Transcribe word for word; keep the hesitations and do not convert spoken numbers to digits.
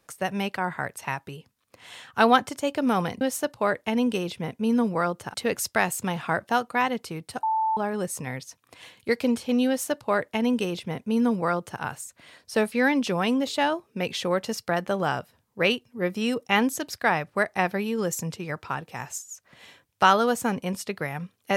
that make our hearts happy. I want to take a moment with support and engagement mean the world to, to express my heartfelt gratitude to all our listeners. Your continuous support and engagement mean the world to us. So if you're enjoying the show, make sure to spread the love. Rate, review, and subscribe wherever you listen to your podcasts. Follow us on Instagram at